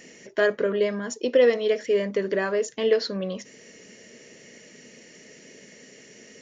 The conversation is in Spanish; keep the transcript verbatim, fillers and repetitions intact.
detectar problemas y prevenir accidentes graves en los suministros.